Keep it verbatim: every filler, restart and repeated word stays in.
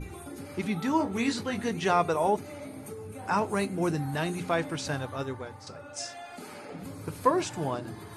If you do a reasonably good job at all, outrank more than ninety-five percent of other websites. The first one